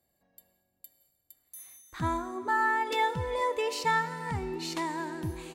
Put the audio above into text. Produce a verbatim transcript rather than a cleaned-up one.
跑马溜溜的山上